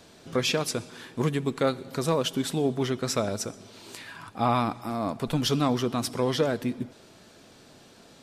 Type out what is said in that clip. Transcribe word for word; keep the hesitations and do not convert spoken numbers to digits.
прощаться. Вроде бы как казалось, что и Слово Божие касается. А, а потом жена уже нас провожает и,